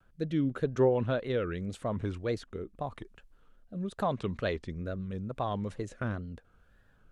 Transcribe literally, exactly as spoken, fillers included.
The Duke had drawn her earrings from his waistcoat pocket, and was contemplating them in the palm of his hand.